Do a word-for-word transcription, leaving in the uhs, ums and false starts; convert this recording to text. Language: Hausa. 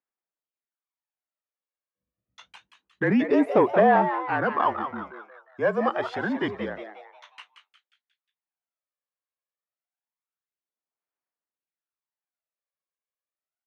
Ɗari ɗaya sau ɗaya a raba huɗu ya zama ashirin da biyar.